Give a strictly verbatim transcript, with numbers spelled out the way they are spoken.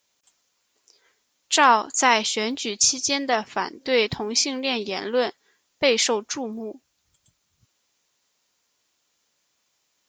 赵在选举期间的反对同性恋言论备受注目。